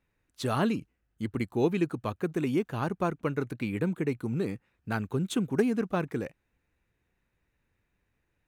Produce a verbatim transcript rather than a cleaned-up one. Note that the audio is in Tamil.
ஜாலி! இப்படி கோவிலுக்கு பக்கத்துலயே கார் பார்க் பண்றதுக்கு இடம் கிடைக்கும்னு நான் கொஞ்சம் கூட எதிர்பார்க்கல.